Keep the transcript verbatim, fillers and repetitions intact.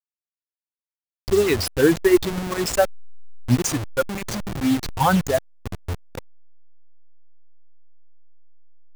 Today is Thursday, January seventh, and this is W Z Reads On Deck.